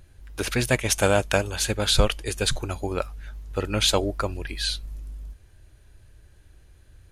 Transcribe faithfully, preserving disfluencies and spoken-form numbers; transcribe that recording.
Després d'aquesta data la seva sort és desconeguda, però no és segur que morís.